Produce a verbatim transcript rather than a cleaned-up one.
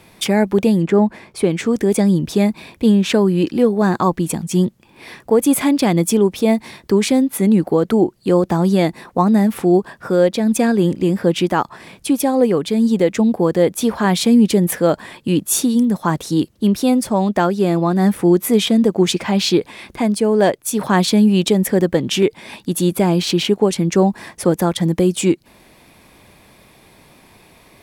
十二部电影中选出得奖影片，并授予六万澳币奖金。国际参展的纪录片《独生子女国度》由导演王南福和张嘉玲联合执导，聚焦了有争议的中国的计划生育政策与弃婴的话题。影片从导演王南福自身的故事开始，探究了计划生育政策的本质，以及在实施过程中所造成的悲剧。